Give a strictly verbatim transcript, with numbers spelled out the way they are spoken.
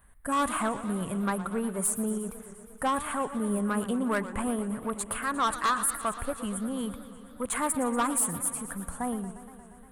God help me in my grievous need. God help me in my inward pain, which cannot ask for pity's meed, which has no license to complain.